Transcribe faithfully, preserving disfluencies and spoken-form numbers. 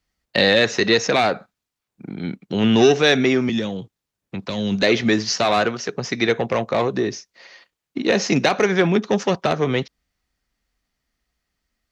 É, seria, sei lá, um novo é meio milhão. Então, dez meses de salário você conseguiria comprar um carro desse. E assim, dá pra viver muito confortavelmente.